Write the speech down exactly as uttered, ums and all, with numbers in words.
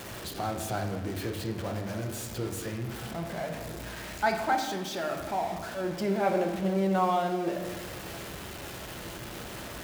Response time would be fifteen, twenty minutes to a scene. Okay. I questioned Sheriff Paul. Or do you have an opinion on